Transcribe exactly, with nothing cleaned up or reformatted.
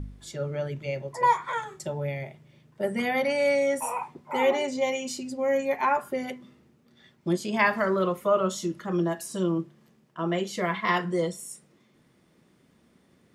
she'll really be able to, to wear it. But there it is. There it is, Yeti. She's wearing your outfit. When she have her little photo shoot coming up soon, I'll make sure I have this